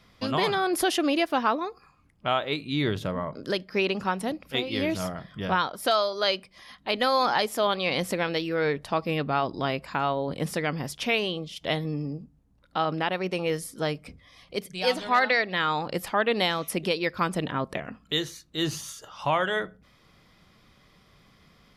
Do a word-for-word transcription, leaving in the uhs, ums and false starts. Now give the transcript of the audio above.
You've been on social media for how long? Uh, eight years around. Like creating content for eight, eight years? years? Around, yeah. Wow. So like, I know I saw on your Instagram that you were talking about like how Instagram has changed and um, not everything is like, it's the it's harder now. It's harder now to get your content out there. It's, it's harder.